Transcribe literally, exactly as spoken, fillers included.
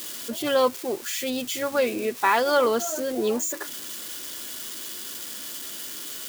俱乐部是一支位于白俄罗斯明斯克